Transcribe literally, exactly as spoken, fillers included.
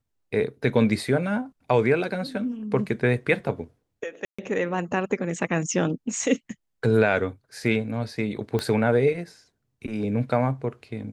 eh, te condiciona a odiar la canción Mm, porque te despierta, po. Tienes que levantarte con esa canción. Sí. Claro, sí, no, sí, yo puse una vez y nunca más porque